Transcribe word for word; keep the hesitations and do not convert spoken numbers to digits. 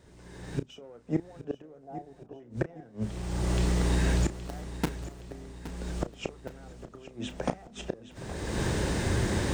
So if you wanted to do a ninety degree bend, a certain amount of degrees past it,